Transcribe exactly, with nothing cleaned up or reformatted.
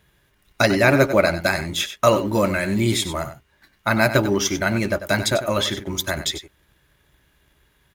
Al llarg de quaranta anys, el gonanisme ha anat evolucionant i adaptant-se a les circumstàncies.